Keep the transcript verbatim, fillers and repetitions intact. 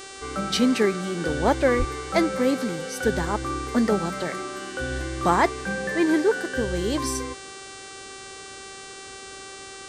gingerly in the water and bravely stood up on the water. But when he looked at the waves,